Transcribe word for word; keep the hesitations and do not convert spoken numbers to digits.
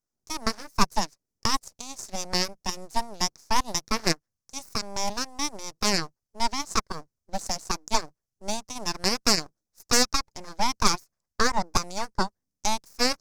के महासचिव H E श्रीमान तंजन लेकफर ने कहा कि सम्मेलन में नेताओं, निवेशकों, विशेषज्ञों, नीति निर्माताओं, स्टार्टअप इनोवेटर्स और उद्यमियों को एक साथ